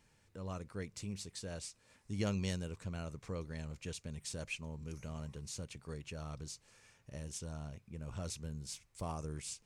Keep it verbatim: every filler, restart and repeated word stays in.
a lot of great team success. The young men that have come out of the program have just been exceptional and moved on and done such a great job as, as uh, you know, husbands, fathers,